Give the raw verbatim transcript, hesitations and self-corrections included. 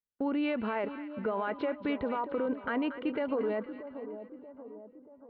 पुरये भायर गव्हाचें पीठ वापरून आनीक कितें करूं येता?